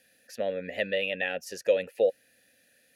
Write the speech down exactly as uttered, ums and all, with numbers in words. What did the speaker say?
moment, him being announced as going full